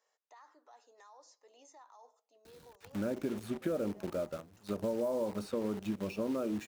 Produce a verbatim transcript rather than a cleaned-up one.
Darüber hinaus wyliza auch die Merovingian. Najpierw z upiorem pogadam, zawołała wesoło dziwożona i